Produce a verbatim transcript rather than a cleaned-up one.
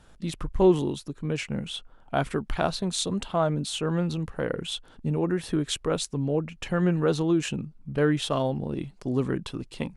These proposals, the commissioners, after passing some time in sermons and prayers, in order to express the more determined resolution, very solemnly delivered to the king.